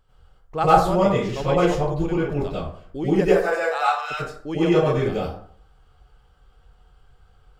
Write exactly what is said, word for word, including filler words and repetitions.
Class ওয়ানে সবাই শব্দ করে পড়তাম, ওই দেখা যায় গাছ, ওই আমাদের গা।